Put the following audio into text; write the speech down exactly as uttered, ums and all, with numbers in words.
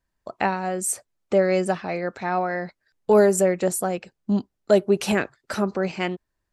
as there is a higher power, or is there just like like we can't comprehend